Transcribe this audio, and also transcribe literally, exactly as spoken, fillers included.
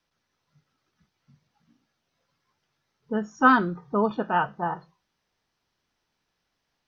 The sun thought about that.